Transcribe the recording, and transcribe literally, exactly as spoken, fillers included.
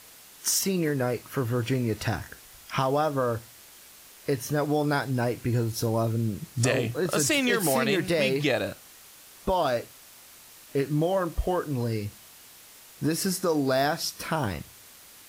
senior night for Virginia Tech. However, it's not well not night because it's eleven day. Oh, it's a, a senior it's morning. Senior day, we get it. But it more importantly, this is the last time